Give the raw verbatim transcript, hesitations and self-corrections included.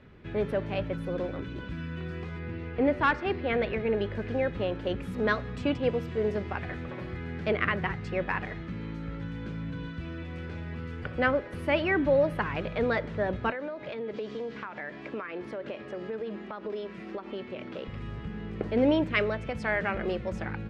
and it's okay if it's a little lumpy. In the saute pan that you're going to be cooking your pancakes, melt two tablespoons of butter and add that to your batter. Now set your bowl aside and let the buttermilk and the baking powder combine so it gets a really bubbly, fluffy pancake. In the meantime, let's get started on our maple syrup.